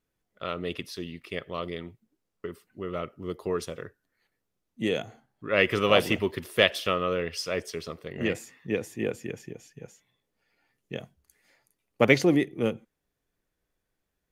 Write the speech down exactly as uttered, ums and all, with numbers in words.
uh, make it so you can't log in with without with a CORS header. Yeah. Right, because otherwise Probably. people could fetch on other sites or something. Right? Yes, yes, yes, yes, yes, yes. Yeah. But actually, we, uh,